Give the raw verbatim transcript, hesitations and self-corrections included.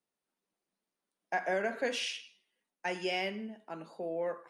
A oireachais, a dhéan an chóir